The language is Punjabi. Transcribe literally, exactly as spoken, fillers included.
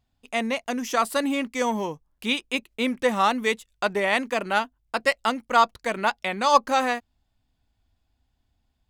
ਇੰਨੇ ਅਨੁਸ਼ਾਸਨਹੀਣ ਕਿਉਂ ਹੋ? ਕੀ ਇੱਕ ਇਮਤਿਹਾਨ ਵਿੱਚ ਅਧਿਐਨ ਕਰਨਾ ਅਤੇ ਅੰਕ ਪ੍ਰਾਪਤ ਕਰਨਾ ਇੰਨਾ ਔਖਾ ਹੈ?